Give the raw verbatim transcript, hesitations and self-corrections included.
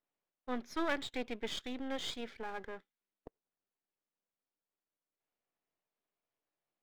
Und so entsteht die beschriebene Schieflage.